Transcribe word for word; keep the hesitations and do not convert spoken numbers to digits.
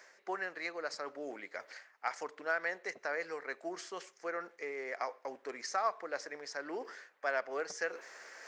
pone en riesgo la salud pública. Afortunadamente, esta vez los recursos fueron eh, autorizados por la Seremi de Salud para poder ser